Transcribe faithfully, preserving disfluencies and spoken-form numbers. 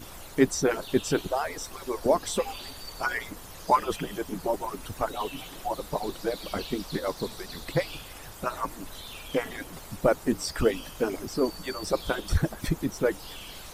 It's a, it's a nice little rock song. I honestly didn't bother to find out more about them. I think they are from the U K. Um, and, but it's great. Uh, so, you know, sometimes I think it's like